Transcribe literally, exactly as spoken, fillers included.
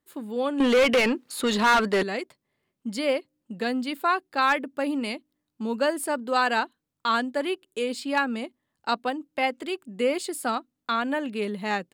वोन लेडेन सुझाव देलथि जे गंजीफा कार्ड पहिने मुगलसभ द्वारा आन्तरिक एशियामे अपन पैतृक देशसँ आनल गेल होयत।